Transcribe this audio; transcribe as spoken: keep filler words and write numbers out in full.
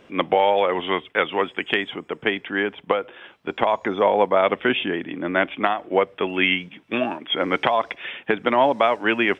the ball, as was, as was the case with the Patriots, but the talk is all about officiating, and that's not what the league wants. And the talk has been all about really